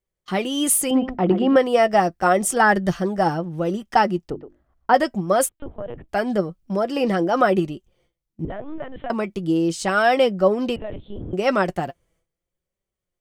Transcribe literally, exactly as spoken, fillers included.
ಹಳೀ sync ಅಡಿಗಿಮನ್ಯಾಗ ಕಾಣಸ್ಲಾರ್ದ್ ಹಂಗ ವಳೀಕಾಗಿತ್ತು ಅದಕ್ ಮಸ್ತ್ ಹೊರಗ್ ತಂದ್ ಮೊದ್ಲಿನ್ಹಂಗ ಮಾಡಿರಿ. ನಂಗನಸಮಟ್ಟಿಗಿ ಶಾಣೆ ಗೌಂಡಿಗಳ್ ಹೀಂಗೇ ಮಾಡ್ತಾರ.